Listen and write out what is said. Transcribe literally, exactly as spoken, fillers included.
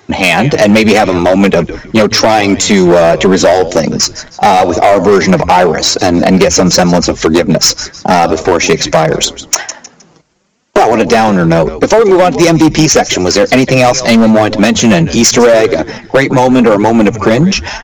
hand and maybe have a moment of, you know, trying to uh, to resolve things uh, with our version of Iris and, and get some semblance of forgiveness uh, before she expires. Wow, what a downer note. Before we move on to the M V P section, was there anything else anyone wanted to mention? An Easter egg, a great moment, or a moment of cringe?